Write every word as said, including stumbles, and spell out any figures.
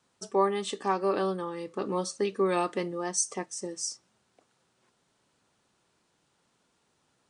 was born in Chicago, Illinois, but mostly grew up in West Texas.